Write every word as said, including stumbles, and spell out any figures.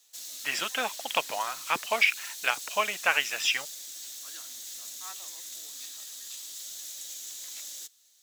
Des auteurs contemporains rapprochent la prolétarisation